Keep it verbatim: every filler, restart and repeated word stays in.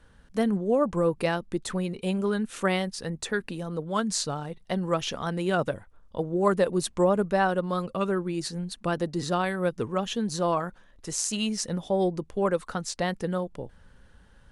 Then war broke out between England, France, and Turkey on the one side and Russia on the other, a war that was brought about, among other reasons, by the desire of the Russian Tsar to seize and hold the port of Constantinople.